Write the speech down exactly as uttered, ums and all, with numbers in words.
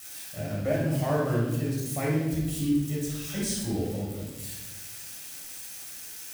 Uh, Benton Harbor is fighting to keep its high school open.